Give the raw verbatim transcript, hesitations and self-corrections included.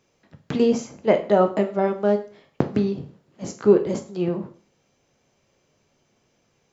please let the environment be as good as new